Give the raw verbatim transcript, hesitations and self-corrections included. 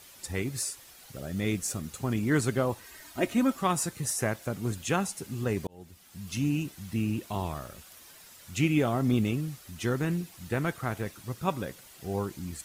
tapes that I made some twenty years ago, I came across a cassette that was just labeled G D R. G D R meaning German Democratic Republic, or East